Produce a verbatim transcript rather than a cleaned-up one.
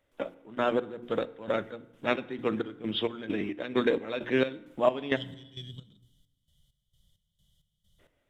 உண்ணாவிரத போராட்டம் நடத்தி கொண்டிருக்கும் சூழ்நிலை, தங்களுடைய வழக்குகள் வவுனியா